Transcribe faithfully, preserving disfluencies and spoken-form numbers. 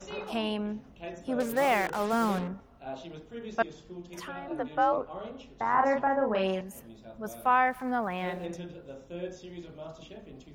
came, he was there alone. By the time the boat, battered by the waves, was far from the land.